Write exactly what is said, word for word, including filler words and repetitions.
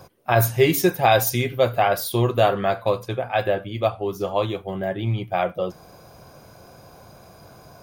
از حیث تأثیر و تأثر در مکاتب ادبی و حوزه‌های هنری می‌پردازد.